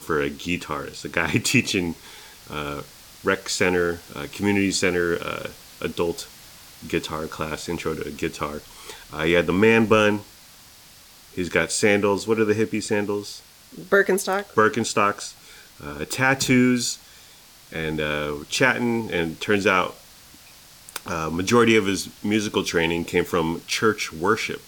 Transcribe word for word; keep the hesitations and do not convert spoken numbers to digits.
for a guitarist, a guy teaching uh, rec center, uh, community center, uh, adult guitar class, intro to guitar. Uh, he had the man bun. He's got sandals. What are the hippie sandals? Birkenstock. Birkenstocks. Uh, tattoos. And uh, chatting. And it turns out uh, majority of his musical training came from church worship.